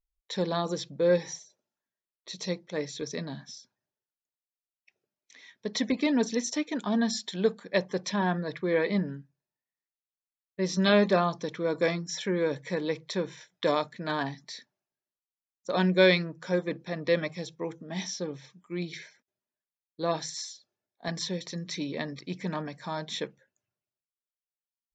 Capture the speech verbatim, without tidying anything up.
to allow this birth to take place within us. But to begin with, let's take an honest look at the time that we are in. There's no doubt that we are going through a collective dark night. The ongoing COVID pandemic has brought massive grief, loss, uncertainty, and economic hardship.